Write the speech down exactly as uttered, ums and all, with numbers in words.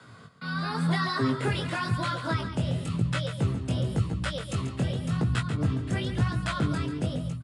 Pretty girls walk like this.